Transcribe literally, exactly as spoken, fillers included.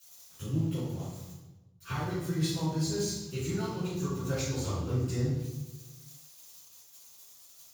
Tumulto. Hiring for your small business? If you're not looking for professionals on LinkedIn,